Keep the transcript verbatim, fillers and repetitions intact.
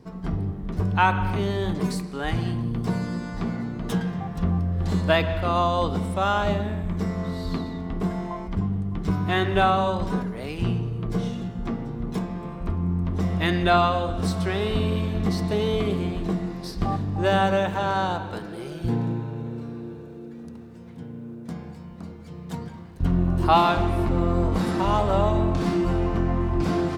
I can explain. Like all the fires and all the rage and all the strange things that are happening. Heart full of hollow